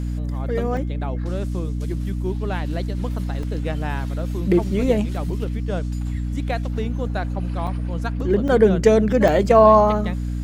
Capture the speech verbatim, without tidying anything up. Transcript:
Họ tấn công trận đầu của đối phương và dùng chiêu cuối của La lấy cho mất thanh tẩy từ Gala và đối phương Điệp không có những đầu bước lên phía trên. Zika tốc biến của anh ta không có một con rắc bước lính ở đường trên cứ để cho